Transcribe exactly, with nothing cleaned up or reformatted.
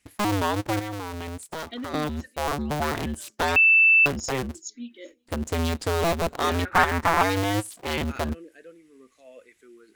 And then for more inspiring episodes, speak it. Continue to live with omnipresent awareness and. I don't, I don't even recall if it was.